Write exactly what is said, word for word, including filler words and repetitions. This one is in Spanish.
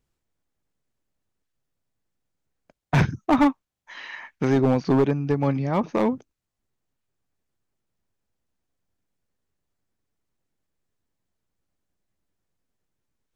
Así como súper endemoniado, ¿sabes?